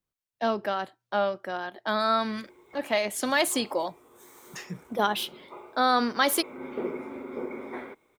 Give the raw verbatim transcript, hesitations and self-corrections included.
Oh god. Oh god. Um, okay, so my sequel. Gosh. Um, my se